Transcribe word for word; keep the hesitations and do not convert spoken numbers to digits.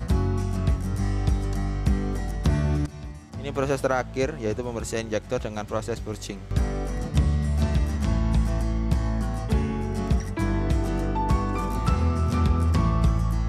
Ini proses terakhir, yaitu pembersihan injektor dengan proses purging.